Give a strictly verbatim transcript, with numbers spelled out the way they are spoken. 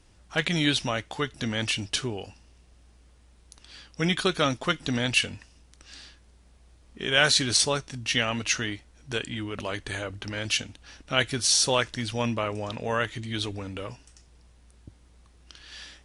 I can use my Quick Dimension tool. When you click on Quick Dimension, it asks you to select the geometry that you would like to have dimensioned. Now I could select these one by one, or I could use a window.